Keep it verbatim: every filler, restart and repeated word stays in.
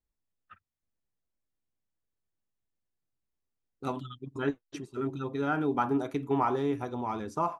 افضل اعيش بسلام كده وكده يعني، وبعدين اكيد جم عليه هجموا عليه، صح؟